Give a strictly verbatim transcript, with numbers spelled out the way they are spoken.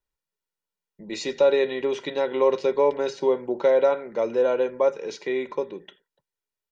Bisitarien iruzkinak lortzeko mezuen bukaeran galderaren bat eskegiko dut.